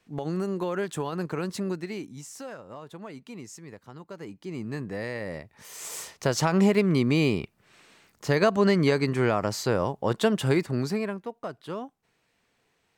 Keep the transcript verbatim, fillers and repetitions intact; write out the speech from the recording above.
먹는 거를 좋아하는 그런 친구들이 있어요. 어, 정말 있긴 있습니다. 간혹가다 있긴 있는데. 자, 장혜림 님이 제가 보낸 이야기인 줄 알았어요. 어쩜 저희 동생이랑 똑같죠?